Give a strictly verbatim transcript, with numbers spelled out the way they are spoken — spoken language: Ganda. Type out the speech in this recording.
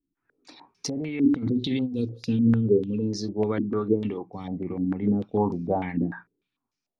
Teriyo ekintu kibi nga kusanga ng'omulenzi gw'obadde ogenda okwanjula omulinako oluganda.